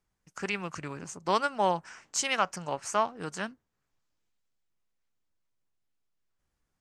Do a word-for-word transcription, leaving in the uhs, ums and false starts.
그림을 그리고 있었어. 너는 뭐 취미 같은 거 없어? 요즘?